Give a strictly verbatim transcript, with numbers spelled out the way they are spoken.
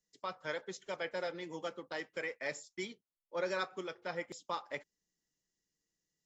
spa therapist का better earning होगा तो टाइप करें एस पी, और अगर आपको लगता है कि स्पा